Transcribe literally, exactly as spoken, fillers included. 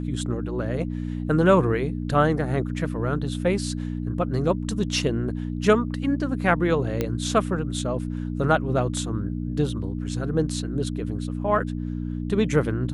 excuse nor delay, and the notary, tying a handkerchief around his face and buttoning up to the chin, jumped into the cabriolet and suffered himself, though not without some dismal presentiments and misgivings of heart, to be driven